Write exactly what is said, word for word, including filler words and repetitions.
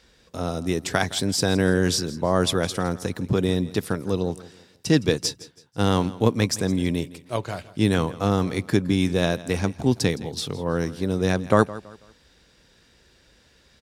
uh, the attraction centers, bars, restaurants, they can put in different little tidbits. Um, what makes them unique? Okay. You know, um, it could be that they have pool tables, or, you know, they have dart